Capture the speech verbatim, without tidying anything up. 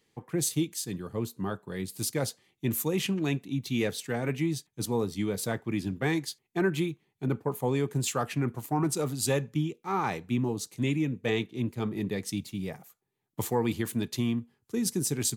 Chris Heeks and your host Mark Rays discuss inflation-linked E T F strategies, as well as U S equities and banks, energy, and the portfolio construction and performance of Z B I, B M O's Canadian Bank Income Index E T F. Before we hear from the team, please consider